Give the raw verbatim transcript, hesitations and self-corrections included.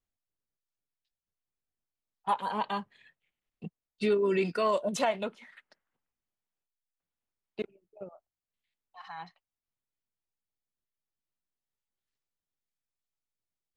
อ่ะอ่ะอ่ะอ่ะจูริงโก้ใช่นกจูริงโก้อ่ะฮะ